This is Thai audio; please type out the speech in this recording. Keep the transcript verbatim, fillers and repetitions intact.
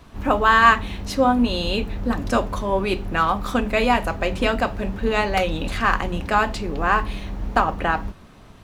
เพราะว่าช่วงนี้หลังจบโควิดเนาะคนก็อยากจะไปเที่ยวกับเพื่อนๆอะไรอย่างนี้ค่ะอันนี้ก็ถือว่าตอบรับ